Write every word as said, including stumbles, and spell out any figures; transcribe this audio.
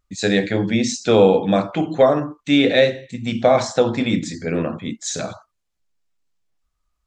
pizzeria che ho visto, ma tu quanti etti di pasta utilizzi per una pizza?